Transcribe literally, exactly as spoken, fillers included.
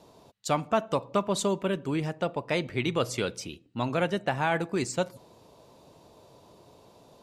ଚମ୍ପା ତକ୍ତପୋଷ ଉପରେ ଦୁଇ ହାତ ପକାଇ ଭିଡ଼ି ବସିଅଛି, ମଙ୍ଗରାଜେ ତାହା ଆଡ଼କୁ ଈଷତ୍